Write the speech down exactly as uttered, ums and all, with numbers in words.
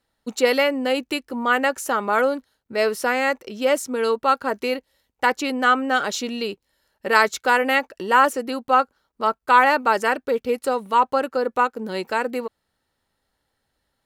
उंचेले नैतीक मानक सांबाळून वेवसायांत येस मेळोवपा खातीर ताची नामना आशिल्ली, राजकारण्यांक लांच दिवपाक वा काळ्या बाजारपेठेचो वापर करपाक न्हयकार दिवप.